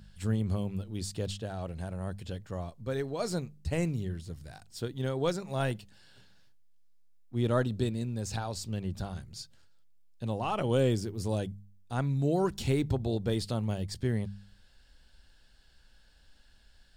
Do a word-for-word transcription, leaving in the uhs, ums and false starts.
dream home that we sketched out and had an architect draw. But it wasn't ten years of that. So, you know, it wasn't like we had already been in this house many times. In a lot of ways, it was like, I'm more capable based on my experience